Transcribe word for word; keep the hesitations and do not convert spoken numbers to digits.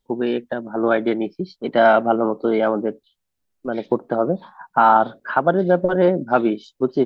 খুবই একটা ভালো আইডিয়া নিয়েছিস, এটা ভালো মতোই আমাদের মানে করতে হবে। আর খাবারের ব্যাপারে ভাবিস, বুঝছিস,